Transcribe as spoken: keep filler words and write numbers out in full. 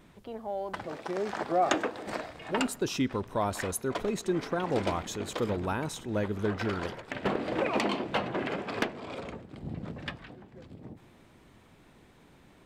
Hold. Okay, drop. Once the sheep are processed, they're placed in travel boxes for the last leg of their journey.